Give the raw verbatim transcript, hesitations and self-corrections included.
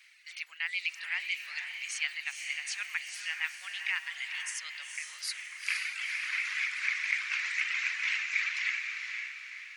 El Tribunal Electoral del Poder Judicial de la Federación, magistrada Mónica Aralí Soto Fregoso.